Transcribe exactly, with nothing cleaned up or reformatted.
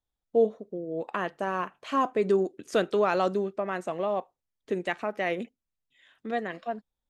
โอ้โฮ อาจจะ ถ้าไปดู ส่วนตัวอะเราดูประมาณ สอง รอบถึงจะเข้าใจ มันเป็นหนังค่อน